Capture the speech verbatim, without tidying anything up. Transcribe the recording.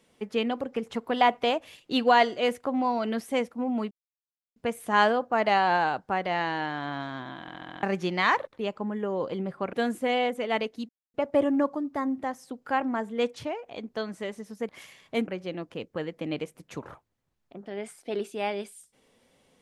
relleno porque el chocolate igual es como, no sé, es como muy pesado para, para rellenar, sería como lo, el mejor. Entonces, el arequipe, pero no con tanta azúcar, más leche. Entonces, eso es el, el relleno que puede tener este churro. Entonces, felicidades.